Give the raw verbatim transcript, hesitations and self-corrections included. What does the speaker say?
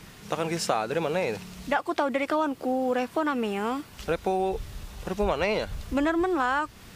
Takkan kisah dari mana ya? Dak aku tahu dari kawanku, Revo namanya. Revo, Revo mana ya? Bener men lah,